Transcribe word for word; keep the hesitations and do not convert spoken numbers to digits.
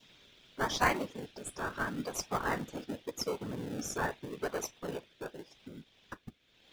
Wahrscheinlich liegt es daran, dass vor allem technikbezogene Newsseiten über das Projekt berichten.